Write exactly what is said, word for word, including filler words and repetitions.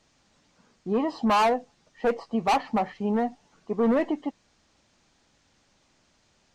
Jedes Mal schätzt die Waschmaschine die benötigte